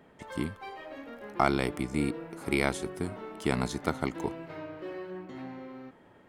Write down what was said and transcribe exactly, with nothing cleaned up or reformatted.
εκεί, αλλά επειδή χρειάζεται και αναζητά χαλκό.